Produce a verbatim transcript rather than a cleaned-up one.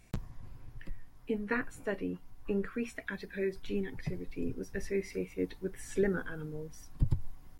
In that study, increased adipose gene activity was associated with slimmer animals.